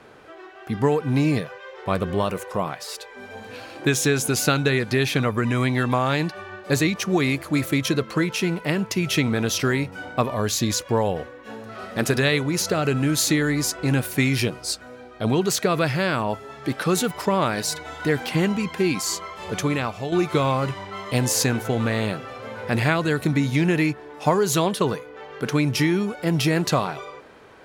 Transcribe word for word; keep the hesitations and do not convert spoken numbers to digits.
Be brought near by the blood of Christ. This is the Sunday edition of Renewing Your Mind, as each week we feature the preaching and teaching ministry of R C Sproul. And today we start a new series in Ephesians, and we'll discover how, because of Christ, there can be peace between our holy God and sinful man, and how there can be unity horizontally between Jew and Gentile.